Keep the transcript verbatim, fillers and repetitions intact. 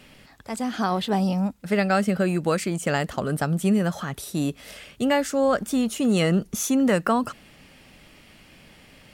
大家好，我是婉莹，非常高兴和于博士一起来讨论咱们今天的话题。应该说继去年新的高考